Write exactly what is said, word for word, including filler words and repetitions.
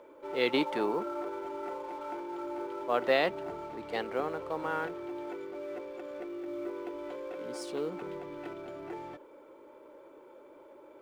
A D two. For that we can run a command install